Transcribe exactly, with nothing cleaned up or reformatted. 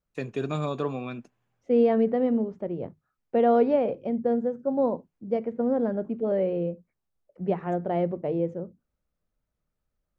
sentirnos en otro momento. Sí, a mí también me gustaría. Pero oye, entonces como, ya que estamos hablando tipo de viajar a otra época y eso,